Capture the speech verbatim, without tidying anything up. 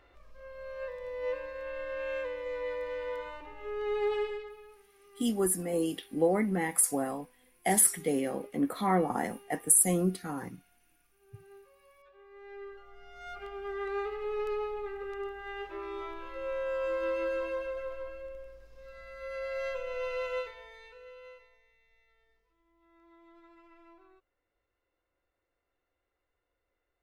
He was made Lord Maxwell, Eskdale, and Carlisle at the same time.